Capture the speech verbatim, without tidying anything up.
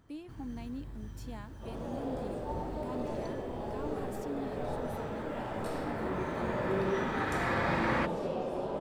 बे हमनायनि ओंथिया बेनोमोन दि गान्धीआ गाव हारसिङै संसदनिफ्राय ओंखारनो हानाय नङामोन।